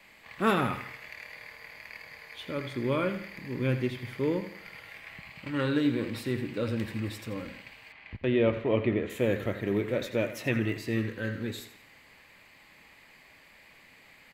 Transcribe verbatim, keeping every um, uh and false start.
Ah! Chugs away, but we had this before. I'm going to leave it and see if it does anything this time. So yeah, I thought I'd give it a fair crack of the whip. That's about ten minutes in, and it's